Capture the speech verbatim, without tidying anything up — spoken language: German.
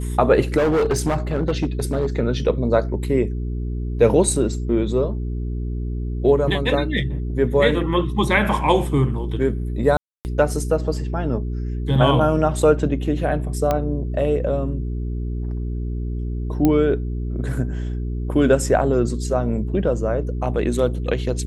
Aber ich glaube, es macht keinen Unterschied, es macht jetzt keinen Unterschied, ob man sagt, okay, der Russe ist böse, oder Nee, man nee, sagt, nee. wir Nee, wollen, man muss einfach aufhören, oder? wir, ja, das ist das, was ich meine. Meiner Genau. Meinung nach sollte die Kirche einfach sagen, ey, ähm, cool, cool, dass ihr alle sozusagen Brüder seid, aber ihr solltet euch jetzt